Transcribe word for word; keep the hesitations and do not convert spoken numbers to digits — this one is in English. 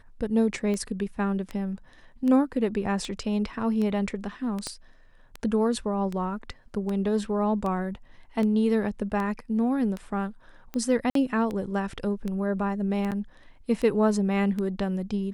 but no trace could be found of him, nor could it be ascertained how he had entered the house. The doors were all locked, the windows were all barred, and neither at the back nor in the front was there any outlet left open whereby the man, if it was a man who had done the deed,